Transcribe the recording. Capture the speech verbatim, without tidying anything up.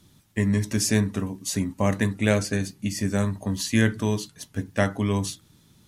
En este centro se imparten clases y se dan conciertos, espectáculos.